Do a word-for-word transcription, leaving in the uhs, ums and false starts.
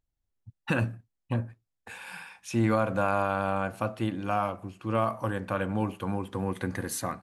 Sì, guarda, infatti la cultura orientale è molto, molto, molto interessante.